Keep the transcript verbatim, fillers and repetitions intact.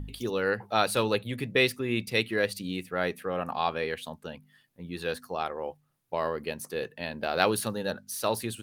particular, uh, so like you could basically take your S T E T H, right, throw it on Aave or something, and use it as collateral, borrow against it, and uh, that was something that Celsius was